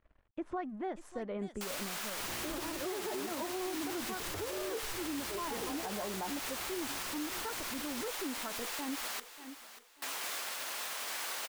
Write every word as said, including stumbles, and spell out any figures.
It's like this, it's said like Anthea this. in a hurry. No, in the fire, on the, on the, on the carpet, with a wishing carpet, and...